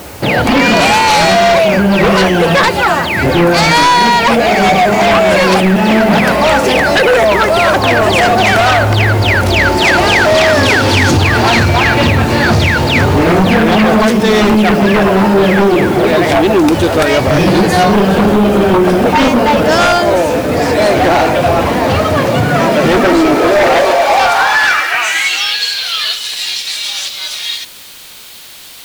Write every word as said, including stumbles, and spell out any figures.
Vienen mucho todavía para aquí. treinta y dos.